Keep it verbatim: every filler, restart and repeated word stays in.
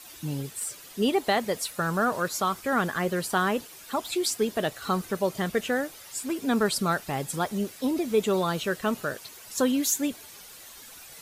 needs. Need a bed that's firmer or softer on either side? Helps you sleep at a comfortable temperature? Sleep Number smart beds let you individualize your comfort, so you sleep